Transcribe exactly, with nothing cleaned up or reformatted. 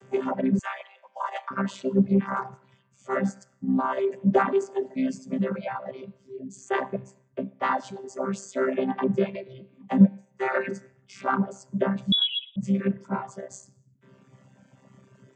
we have an anxiety of what actually we have. First, mind that is confused with the reality. Second, attachments or certain identity. And third, traumas that didn't process.